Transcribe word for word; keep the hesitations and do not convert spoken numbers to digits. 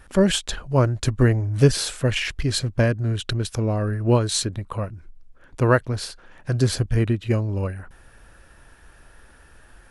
First one to bring this fresh piece of bad news to Mister Lowry was Sidney Carton, the reckless and dissipated young lawyer.